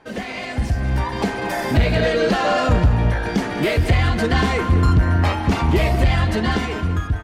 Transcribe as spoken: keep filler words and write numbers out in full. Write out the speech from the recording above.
Dance, make a little love, get down tonight, get down tonight.